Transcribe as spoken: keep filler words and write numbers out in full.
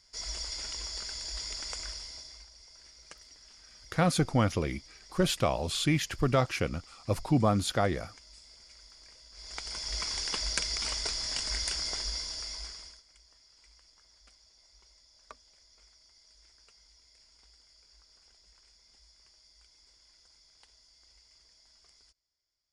Consequently, Kristall ceased production of Kubanskaya.